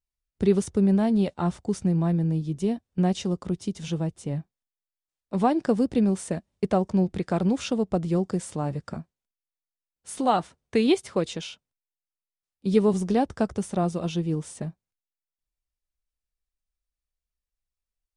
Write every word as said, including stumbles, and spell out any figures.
При воспоминании о вкусной маминой еде начало крутить в животе. Ванька выпрямился и толкнул прикорнувшего под елкой Славика. «Слав, ты есть хочешь?» Его взгляд как-то сразу оживился.